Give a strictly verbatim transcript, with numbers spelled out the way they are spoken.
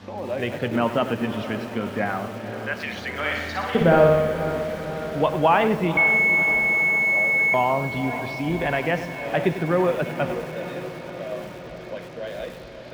they could melt up if interest rates go down. That's interesting. Go ahead. Tell me about what, why is he wrong, do you perceive? And I guess I could throw a, a, a